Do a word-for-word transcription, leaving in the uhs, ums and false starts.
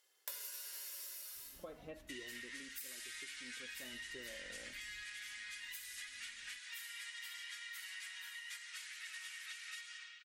quite hefty, and it leads to like a fifteen percent uh,